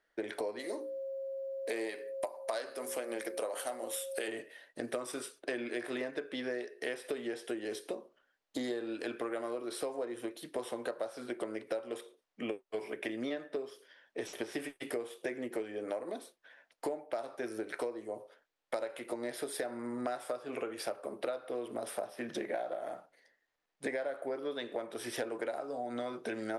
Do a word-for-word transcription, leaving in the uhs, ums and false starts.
del código, eh, Python fue en el que trabajamos. Eh, entonces, el, el cliente pide esto y esto y esto, y el, el programador de software y su equipo son capaces de conectar los, los requerimientos específicos, técnicos y de normas con partes del código, para que con eso sea más fácil revisar contratos, más fácil llegar a, llegar a acuerdos en cuanto a si se ha logrado o no determinado